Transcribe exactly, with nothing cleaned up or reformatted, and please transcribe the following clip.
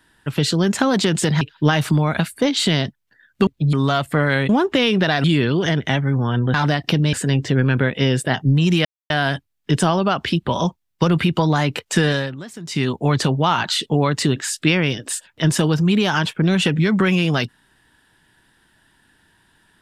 artificial intelligence and life more efficient. But love for one thing that I, you and everyone, how that can make listening to remember is that media, it's all about people. What do people like to listen to or to watch or to experience? And so with media entrepreneurship, you're bringing like